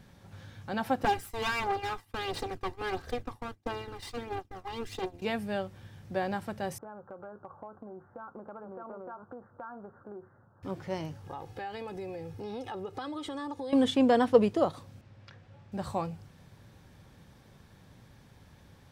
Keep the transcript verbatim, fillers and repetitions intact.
ענף התעשייה הוא ענף שמתגמל הכי פחות נשים, אנחנו רואים שגבר בענף התעשייה מקבל פחות מאישה, מקבל יותר מאישה פי שתיים ושליש. אוקיי. וואו, פערים מדהימים. אבל בפעם הראשונה אנחנו רואים נשים בענף הביטוח. נכון.